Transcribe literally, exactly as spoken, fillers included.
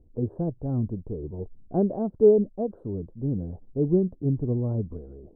They sat down to table, and after an excellent dinner, they went into the library.